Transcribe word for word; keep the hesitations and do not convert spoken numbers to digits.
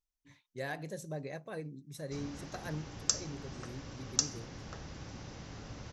Ya kita sebagai apa bisa di ciptaan ciptain gitu di, di bikin itu.